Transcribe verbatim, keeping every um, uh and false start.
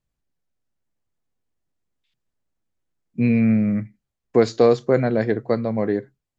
Mm, pues todos pueden elegir cuándo morir.